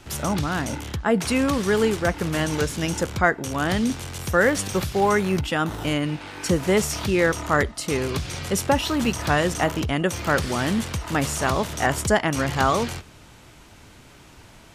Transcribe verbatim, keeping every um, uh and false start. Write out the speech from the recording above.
Oh my. I do really recommend listening to part one first before you jump in to this here part two, especially because at the end of part one, myself, Esta, and Rahel